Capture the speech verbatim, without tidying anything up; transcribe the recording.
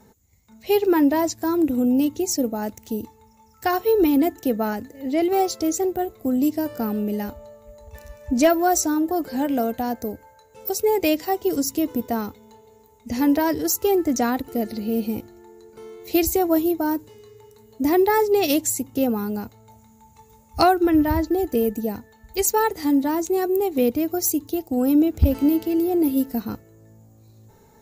फिर मनराज काम ढूंढने की शुरुआत की। काफी मेहनत के बाद रेलवे स्टेशन पर कुल्ली का काम मिला। जब वह शाम को घर लौटा तो उसने देखा कि उसके पिता धनराज उसके इंतजार कर रहे हैं। फिर से वही बात, धनराज ने एक सिक्के मांगा और मनराज ने दे दिया। इस बार धनराज ने अपने बेटे को सिक्के कुएं में फेंकने के लिए नहीं कहा।